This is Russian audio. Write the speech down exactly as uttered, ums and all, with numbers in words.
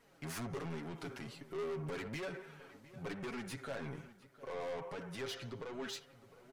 и выборной вот этой борьбе, борьбе радикальной, поддержки добровольческих